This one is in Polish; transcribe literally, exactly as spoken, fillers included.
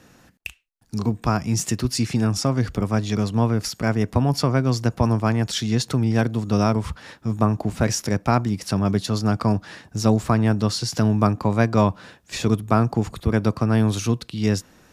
Grupa instytucji finansowych prowadzi rozmowy w sprawie pomocowego zdeponowania trzydziestu miliardów dolarów w banku First Republic, co ma być oznaką zaufania do systemu bankowego. Wśród banków, które dokonają zrzutki, jest